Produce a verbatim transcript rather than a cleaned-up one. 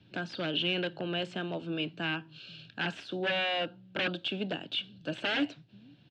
a sua agenda, comecem a movimentar a sua produtividade, tá certo?